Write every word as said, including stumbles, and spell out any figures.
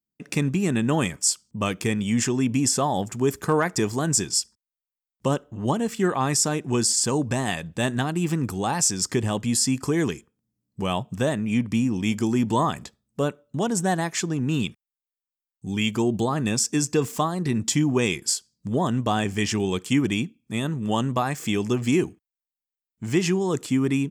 It can be an annoyance, but can usually be solved with corrective lenses. But what if your eyesight was so bad that not even glasses could help you see clearly? Well, then you'd be legally blind. But what does that actually mean? Legal blindness is defined in two ways, one by visual acuity and one by field of view. Visual acuity